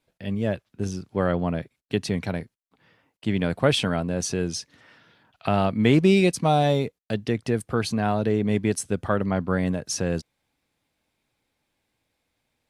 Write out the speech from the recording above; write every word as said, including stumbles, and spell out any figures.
and yet this is where I want to get to and kind of give you another question around this is, uh, maybe it's my addictive personality. Maybe it's the part of my brain that says,